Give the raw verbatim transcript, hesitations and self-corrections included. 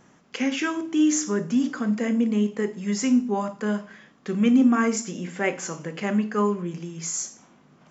Casualties were decontaminated using water to minimize the effects of the chemical release.